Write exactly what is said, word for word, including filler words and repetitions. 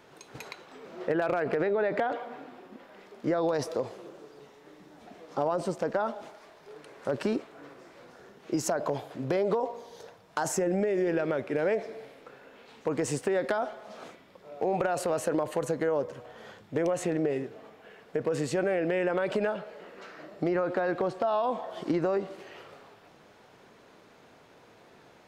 El arranque, vengo de acá y hago esto. Avanzo hasta acá, aquí, y saco. Vengo hacia el medio de la máquina, ¿ven? Porque si estoy acá, un brazo va a ser más fuerte que el otro. Vengo hacia el medio. Me posiciono en el medio de la máquina, miro acá al costado y doy